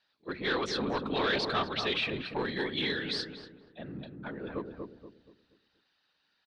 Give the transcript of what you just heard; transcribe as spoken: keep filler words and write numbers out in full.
We're here with some more glorious conversation for your ears, and I really hope